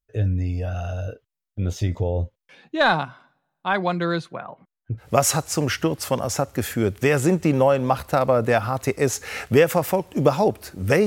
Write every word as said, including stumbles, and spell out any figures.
in the uh, in the sequel. Yeah, I wonder as well. Was hat zum Sturz von Assad geführt? Wer sind die neuen Machthaber der H T S? Wer verfolgt überhaupt welche